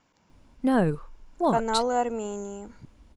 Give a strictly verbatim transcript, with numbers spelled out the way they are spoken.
No. What? Каналы Армении.